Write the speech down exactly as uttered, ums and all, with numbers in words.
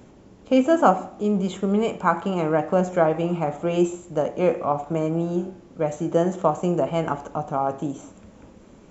cases of indiscriminate parking and reckless driving have raised the ire of many residents forcing the hand of the authorities